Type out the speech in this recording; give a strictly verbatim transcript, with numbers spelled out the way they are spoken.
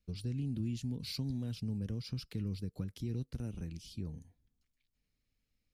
Los del hinduismo son más numerosos que los de cualquier otra religión.